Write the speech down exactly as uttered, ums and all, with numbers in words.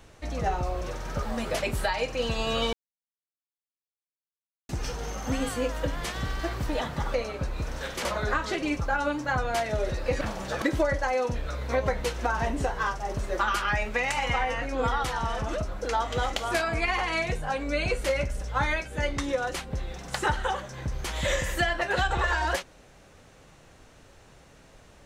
Oh my god, exciting! Basic. Actually, tamang-tama yun. Kasi before tayo may pagtikbakan sa Akads, diba? I bet! Party love, love, love, love. So guys, on May sixth, R X and Yos sa, sa the clubhouse.